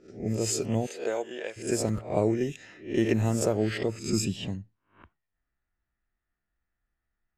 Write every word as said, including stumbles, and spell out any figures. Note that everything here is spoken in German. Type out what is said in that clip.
um das Nordderby F C Sankt Pauli gegen Hansa Rostock zu sichern.